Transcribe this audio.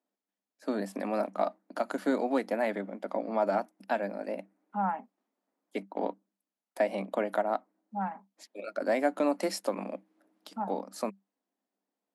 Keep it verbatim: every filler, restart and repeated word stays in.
そうですね。もうなんか楽譜覚えてない部分とかもまだあるので、はい、結構大変これから、はい、しかもなんか大学のテストのも結構その